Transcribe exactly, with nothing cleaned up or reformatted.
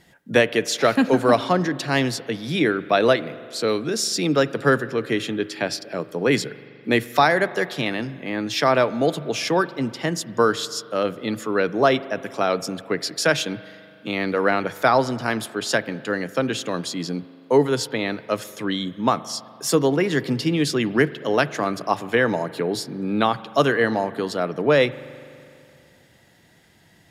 that gets struck over one hundred times a year by lightning. So this seemed like the perfect location to test out the laser. And they fired up their cannon and shot out multiple short, intense bursts of infrared light at the clouds in quick succession, and around a thousand times per second during a thunderstorm season over the span of three months. So the laser continuously ripped electrons off of air molecules, knocked other air molecules out of the way,